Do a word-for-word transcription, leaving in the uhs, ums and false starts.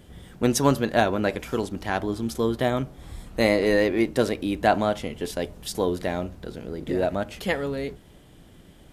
when someone's uh, when like a turtle's metabolism slows down, then it, it doesn't eat that much and it just like slows down. Doesn't really do yeah. that much. Can't relate.